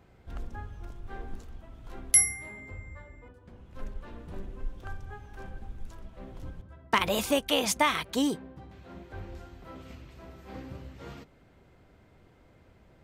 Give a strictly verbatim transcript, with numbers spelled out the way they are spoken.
Parece que está aquí.